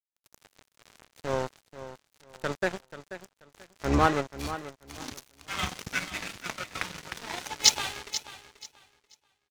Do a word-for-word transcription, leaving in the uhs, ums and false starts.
तो चलते हैं चलते हैं चलते हैं हनुमान हनुमान हनुमान